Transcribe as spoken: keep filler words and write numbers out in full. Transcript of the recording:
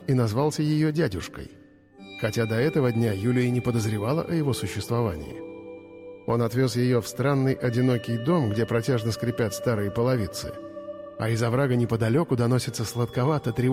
и назвался ее дядюшкой, хотя до этого дня Юлия не подозревала о его существовании. Он отвез ее в странный одинокий дом, где протяжно скрипят старые половицы, а из оврага неподалеку доносится сладковато-тревожный